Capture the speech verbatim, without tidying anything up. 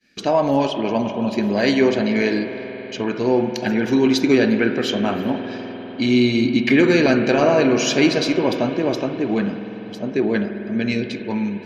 Estábamos, los vamos conociendo a ellos a nivel, sobre todo a nivel futbolístico y a nivel personal, ¿no? Y, y creo que la entrada de los seis ha sido bastante, bastante buena, bastante buena. Han venido chicos,